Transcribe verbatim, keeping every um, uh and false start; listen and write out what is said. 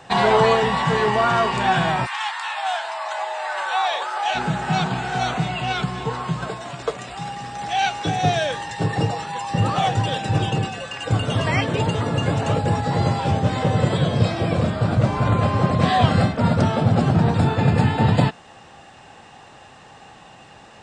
Noise for your Wildcats.